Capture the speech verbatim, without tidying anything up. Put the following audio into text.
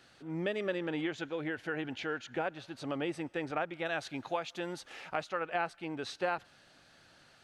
Many, many, many years ago here at Fairhaven Church, God just did some amazing things, and I began asking questions. I started asking the staff,